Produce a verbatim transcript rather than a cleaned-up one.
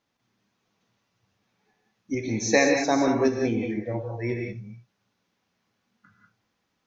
You can send someone with me if you don't believe in me.